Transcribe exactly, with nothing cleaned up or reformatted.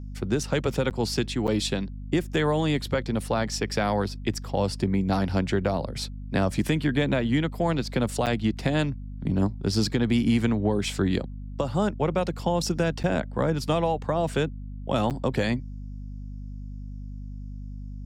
For this hypothetical situation, if they're only expecting to flag six hours, it's costing me nine hundred dollars. Now, if you think you're getting that unicorn that's going to flag you ten, you know, this is going to be even worse for you. But Hunt, what about the cost of that tech, right? It's not all profit. Well, okay.